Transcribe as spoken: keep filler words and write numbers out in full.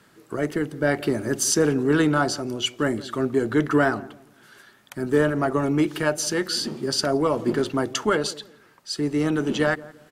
Right there at the back end. It's sitting really nice on those springs. It's going to be a good ground. And then am I going to meet cat six? Yes, I will, because my twist, see the end of the jack